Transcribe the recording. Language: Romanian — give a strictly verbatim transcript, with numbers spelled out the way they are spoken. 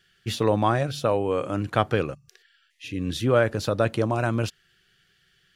Istolomayer sau în capelă. Și în ziua aia când s-a dat chemarea, am mers